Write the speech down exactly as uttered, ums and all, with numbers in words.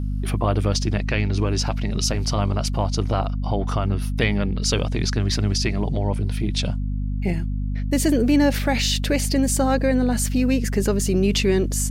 for biodiversity net gain as well is happening at the same time, and that's part of that whole kind of thing. And so I think it's going to be something we're seeing a lot more of in the future. Yeah. This hasn't been a fresh twist in the saga in the last few weeks, because obviously nutrients